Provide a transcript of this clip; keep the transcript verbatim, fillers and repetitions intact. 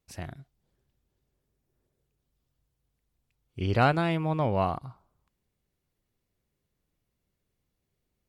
せん。いらないものは